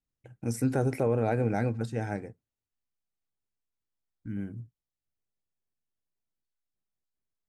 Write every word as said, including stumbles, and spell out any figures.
بس انت هتطلع ورا العجب، العجب مفيهاش اي حاجه. امم.